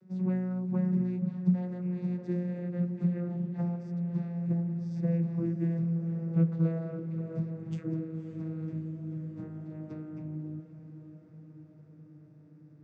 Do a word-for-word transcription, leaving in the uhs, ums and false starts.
Where when the enemy did appear past, safe within the cloud of truth.